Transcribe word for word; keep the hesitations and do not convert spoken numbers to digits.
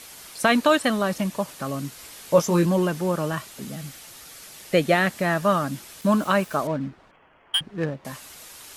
Sain toisenlaisen kohtalon. Osui mulle vuoro lähtijän. Te jääkää vaan, mun aika on. Yötä.